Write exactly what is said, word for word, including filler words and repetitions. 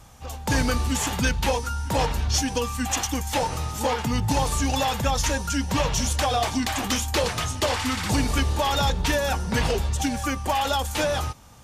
T'es même plus sur de l'époque, pop, j'suis dans le futur, j'te fuck, fuck. Le doigt sur la gâchette du Glock jusqu'à la rupture de stock, stock. Le bruit ne fait pas la guerre, négro, si tu ne fais pas l'affaire